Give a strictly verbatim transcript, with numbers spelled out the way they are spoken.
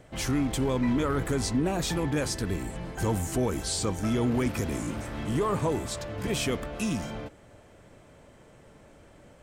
True to America's national destiny, the voice of the awakening. Your host, Bishop E.